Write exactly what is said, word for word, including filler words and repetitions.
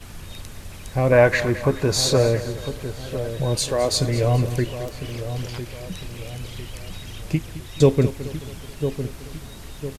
how to actually put this uh, monstrosity on the freak. Keep it open.